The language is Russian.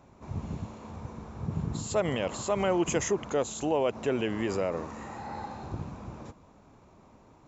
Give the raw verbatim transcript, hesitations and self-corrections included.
summer самая лучшая шутка слово телевизор